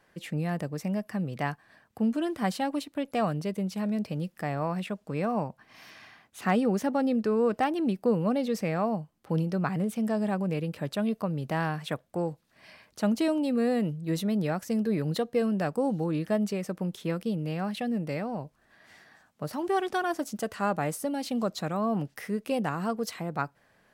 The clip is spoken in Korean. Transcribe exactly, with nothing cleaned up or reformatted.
중요하다고 생각합니다. 공부는 다시 하고 싶을 때 언제든지 하면 되니까요 하셨고요. 사이오사 번님도 따님 믿고 응원해주세요. 본인도 많은 생각을 하고 내린 결정일 겁니다 하셨고, 정재용님은 요즘엔 여학생도 용접 배운다고 모 일간지에서 본 기억이 있네요 하셨는데요. 뭐 성별을 떠나서 진짜 다 말씀하신 것처럼 그게 나하고 잘 맞,